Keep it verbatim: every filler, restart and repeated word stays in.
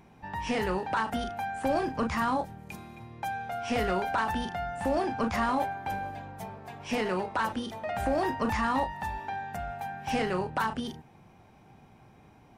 Hello पापी, phone उठाओ। Hello पापी, फोन उठाओ। हेलो पापी, फोन उठाओ। हेलो पापी।